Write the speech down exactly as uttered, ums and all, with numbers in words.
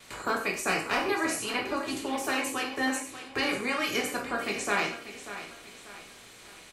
perfect size. I've never seen a pokey tool size like this, but it really is the perfect size.